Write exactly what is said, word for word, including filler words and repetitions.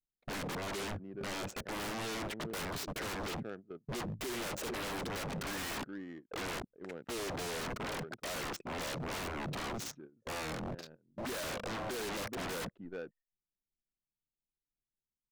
needed last language in terms of getting that second language degree. It went over different classes and and yeah, I'm very lucky that